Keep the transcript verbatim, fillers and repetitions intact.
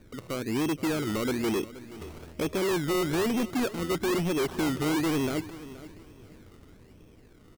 European মডেলগুলি। এখানে যে ভূমিটি অবতীর্ণ হবে সেই ভূমির নাম